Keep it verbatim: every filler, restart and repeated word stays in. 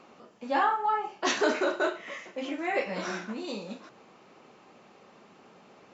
Yeah, why? You should wear it when you're with me.